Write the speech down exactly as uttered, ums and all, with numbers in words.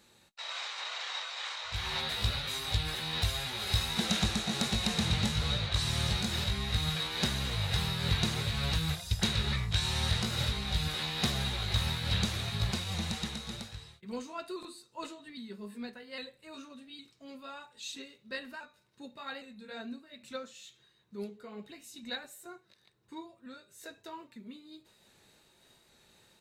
Et bonjour à tous, aujourd'hui revue matérielle et aujourd'hui on va chez Belvap pour parler de la nouvelle cloche donc en plexiglas pour le Subtank Mini.